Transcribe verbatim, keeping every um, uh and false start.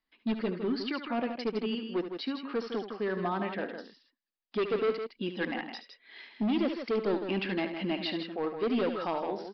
You can boost your productivity with two crystal clear monitors. Gigabit Ethernet. Need a stable internet connection for video calls,